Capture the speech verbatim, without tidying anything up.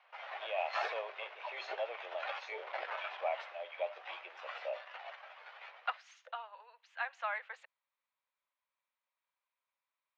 Yeah, so it, here's another dilemma too. With beeswax, now you got the vegans upset. Oh, oh, oops. I'm sorry for saying